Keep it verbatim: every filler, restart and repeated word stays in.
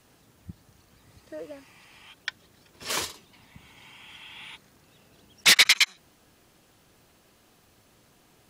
Do it again.